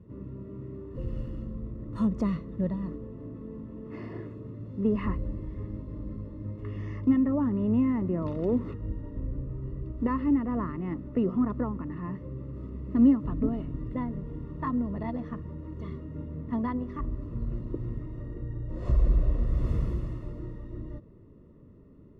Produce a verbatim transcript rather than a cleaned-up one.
พร้อมจ้ะโรด้าดีค่ะงั้นระหว่างนี้เนี่ยเดี๋ยวด้าให้นาดาหลาเนี่ยไปอยู่ห้องรับรองก่อนนะคะน้ำเมี่ยวฝากด้วยได้เลยตามหนูมาได้เลยค่ะจ้ะทางด้านนี้ค่ะ